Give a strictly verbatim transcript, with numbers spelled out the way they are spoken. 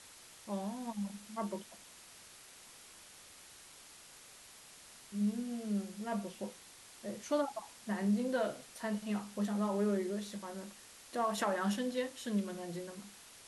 哦，那不错。嗯，那不错。哎，说到南京的餐厅啊，我想到我有一个喜欢的，叫小杨生煎，是你们南京的吗？